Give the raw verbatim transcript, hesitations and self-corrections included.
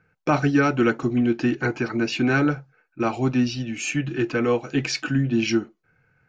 Paria de la communauté internationale, la Rhodésie du Sud est alors exclue des Jeux.